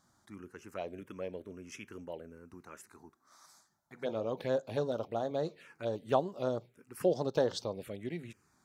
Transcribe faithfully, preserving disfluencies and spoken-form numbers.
Natuurlijk, als je vijf minuten mee mag doen en je ziet er een bal in, uh, doe het hartstikke goed. Ik ben daar ook he heel erg blij mee. Uh, Jan, uh, de volgende tegenstander van jullie, wie...